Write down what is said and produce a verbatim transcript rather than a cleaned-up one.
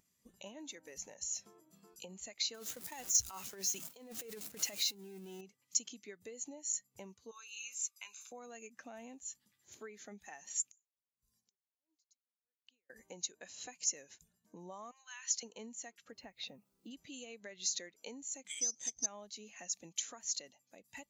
and your business. Insect Shield for Pets offers the innovative protection you need to keep your business, employees, and four-legged clients free from pests. Gear into effective, long-lasting insect protection, E P A-registered Insect Shield technology has been trusted by pet